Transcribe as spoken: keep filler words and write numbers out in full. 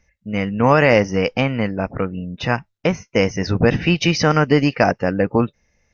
Nel nuorese e nella provincia estese superfici sono dedicate alle colture